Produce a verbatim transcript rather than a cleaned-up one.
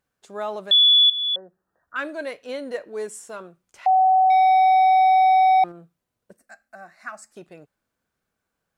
It's relevant. I'm going to end it with some uh, uh, housekeeping.